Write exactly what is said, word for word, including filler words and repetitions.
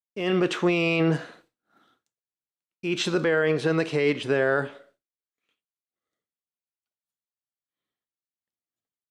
in between each of the bearings in the cage there.